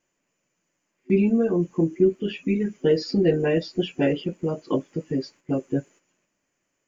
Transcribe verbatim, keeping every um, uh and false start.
Filme und Computerspiele fressen den meisten Speicherplatz auf der Festplatte.